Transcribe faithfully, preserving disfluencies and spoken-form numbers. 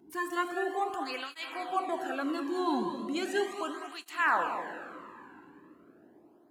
जाज्लाखौ गन्थं एल'नायखौ बन्द' खालामनो बुं। बियो जोबोद मुगैथाव।